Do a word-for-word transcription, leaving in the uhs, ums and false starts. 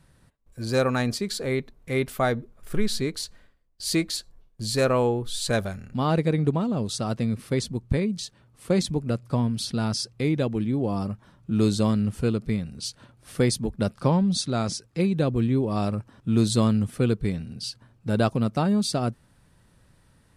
zero nine six eight, eight five three six, six zero seven. Maaari ka ring dumalaw sa ating Facebook page, facebook.com slash awr Luzon, Philippines. facebook.com slash awr Luzon, Philippines. Dadako na tayo sa at